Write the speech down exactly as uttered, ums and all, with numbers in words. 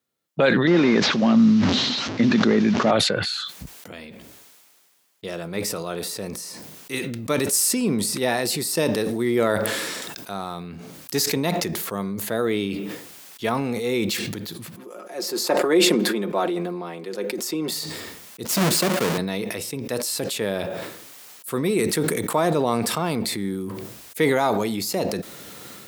But really, it's one integrated process. Right. Yeah, that makes a lot of sense. It, but it seems, yeah, as you said, that we are um, disconnected from very young age, but as a separation between the body and the mind. It's like it seems, it seems separate, and I, I think that's such a. For me, it took quite a long time to figure out what you said, that